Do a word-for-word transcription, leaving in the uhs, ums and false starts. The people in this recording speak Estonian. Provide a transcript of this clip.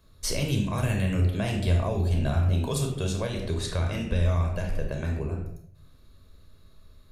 enim arenenud mängija auhinna ning osutus valituks ka N B A tähtede mängule.